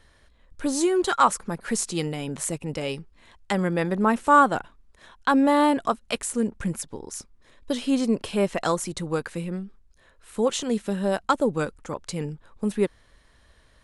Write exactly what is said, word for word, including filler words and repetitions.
Presumed to ask my Christian name the second day, and remembered my father, a man of excellent principles, but he didn't care for Elsie to work for him. Fortunately for her, other work dropped in once we had